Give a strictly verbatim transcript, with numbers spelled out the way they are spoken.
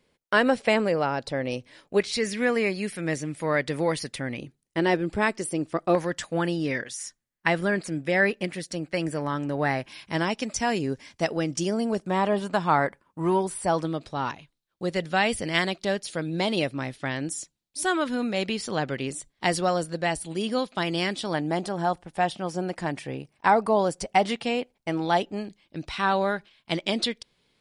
I'm a family law attorney, which is really a euphemism for a divorce attorney, and I've been practicing for over twenty years. I've learned some very interesting things along the way, and I can tell you that when dealing with matters of the heart, rules seldom apply. With advice and anecdotes from many of my friends, some of whom may be celebrities, as well as the best legal, financial, and mental health professionals in the country, our goal is to educate, enlighten, empower, and entertain